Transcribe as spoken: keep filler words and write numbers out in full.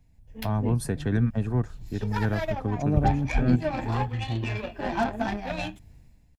Aa bunu seçelim mecbur. yirmi milyar Afrikalı Allah çocuk. rahmet eylesin.